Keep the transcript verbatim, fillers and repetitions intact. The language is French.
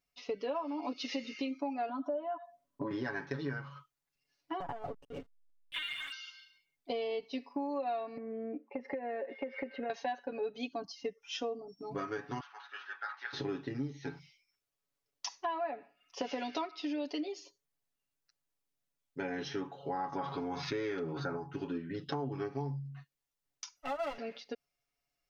Tu fais dehors, non? Ou tu fais du ping-pong à l'intérieur? Oui, à l'intérieur. Ah, ok. Et du coup, euh, qu'est-ce que qu'est-ce que tu vas faire comme hobby quand il fait plus chaud maintenant? Bah maintenant, je pense que je vais partir sur le tennis. Ah ouais. Ça fait longtemps que tu joues au tennis? Ben, je crois avoir commencé aux alentours de huit ans ou neuf ans. Ah ouais, donc tu te